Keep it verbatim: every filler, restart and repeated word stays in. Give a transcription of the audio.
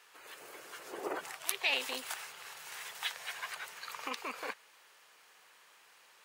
Hi, baby.